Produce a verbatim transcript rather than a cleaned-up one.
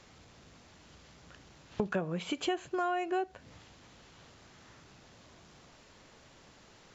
У кого сейчас Новый год?